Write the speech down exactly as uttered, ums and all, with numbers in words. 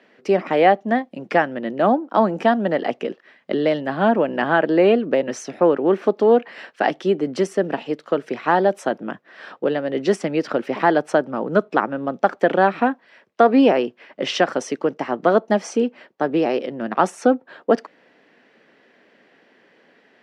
روتين حياتنا إن كان من النوم أو إن كان من الأكل، الليل نهار والنهار ليل بين السحور والفطور، فأكيد الجسم رح يدخل في حالة صدمة. ولما الجسم يدخل في حالة صدمة ونطلع من منطقة الراحة، طبيعي الشخص يكون تحت ضغط نفسي، طبيعي إنه نعصب وتكون